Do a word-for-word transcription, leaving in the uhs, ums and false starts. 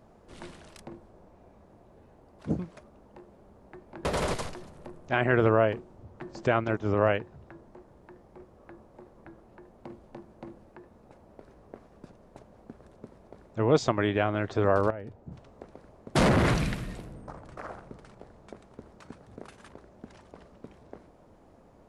Down here to the right. It's down there to the right. There was somebody down there to our right.